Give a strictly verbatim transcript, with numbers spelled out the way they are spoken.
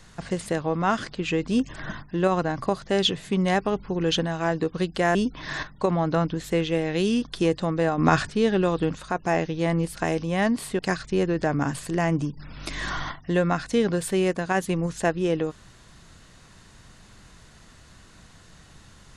a fait ces remarques jeudi lors d'un cortège funèbre pour le général de brigade, commandant du C G R I, qui est tombé en martyr lors d'une frappe aérienne israélienne sur le quartier de Damas lundi. Le martyr de Seyed Razi Moussavi est le